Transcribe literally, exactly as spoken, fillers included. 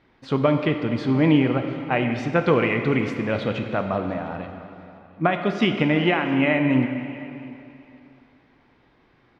il suo banchetto di souvenir ai visitatori e ai turisti della sua città balneare. Ma è così che negli anni Henning